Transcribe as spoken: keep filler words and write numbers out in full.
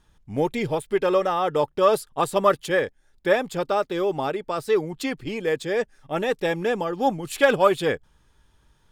મોટી હોસ્પિટલોના આ ડોક્ટર્સ અસમર્થ છે, તેમ છતાં તેઓ મારી પાસે ઊંચી ફી લે છે અને તેમને મળવું મુશ્કેલ હોય છે.